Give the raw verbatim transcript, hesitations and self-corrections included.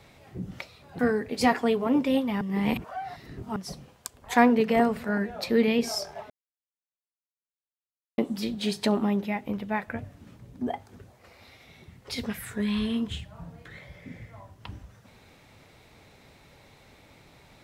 for exactly one day now. And I was trying to go for two days. Just don't mind that in the background. Just my friends.